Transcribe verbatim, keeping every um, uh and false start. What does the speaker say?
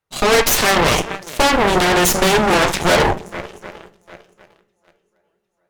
Forbes Highway, formerly known as Main North Road.